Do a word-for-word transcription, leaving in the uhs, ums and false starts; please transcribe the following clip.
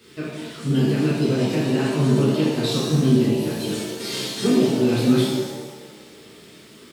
Una alternativa de calidad o en cualquier caso una indemnización. ¿Dónde están las demás?